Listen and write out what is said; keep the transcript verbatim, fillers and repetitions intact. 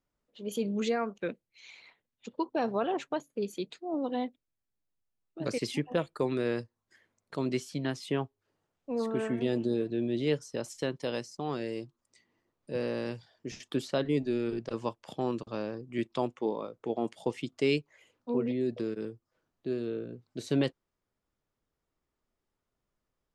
Je vais essayer de bouger un peu. Du coup, bah voilà, je crois que c'est c'est tout en vrai. Ouais, Bah, c'est c'est tout. super comme, euh, comme destination. Ce que tu Ouais. viens de, de me dire, c'est assez intéressant et euh, je te salue de d'avoir prendre euh, du temps pour, euh, pour en profiter au Oui. lieu de, de, de se mettre